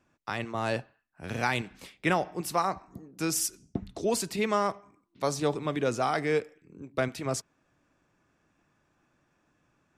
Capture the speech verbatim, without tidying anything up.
einmal rein. Genau, und zwar das große Thema, was ich auch immer wieder sage, beim Thema